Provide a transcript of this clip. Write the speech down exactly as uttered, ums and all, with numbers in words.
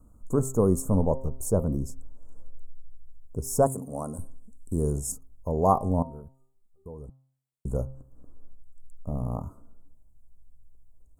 First story is from about the seventies. The second one is a lot longer ago than the uh,